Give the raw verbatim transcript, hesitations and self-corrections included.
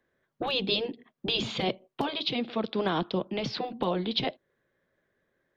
Weedin disse: "Pollice infortunato, nessun pollice.